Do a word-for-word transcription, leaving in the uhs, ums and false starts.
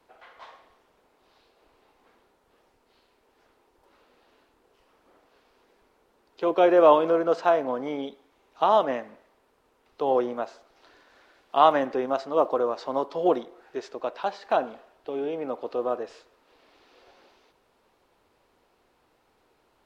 教会ではお祈りの最後にアーメンと言います。アーメンと言いますのは、これはその通りですとか確かにという意味の言葉です。